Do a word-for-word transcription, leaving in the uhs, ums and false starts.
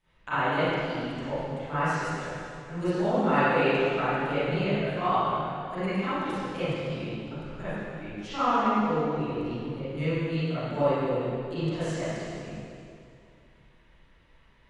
I left Eve talking to my sister, and was on my way to try to get near the farm, when the Countess entered a perfectly charming old lady, and nobody, a boy woman, intercepted me.